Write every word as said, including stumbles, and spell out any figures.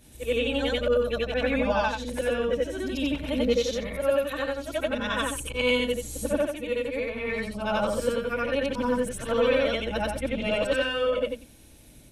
Very washed, so this is a deep conditioner, so it kind of looks like a mask, and it's supposed to be good for your hair as well, so the fact that it deposits color and that's good to know. So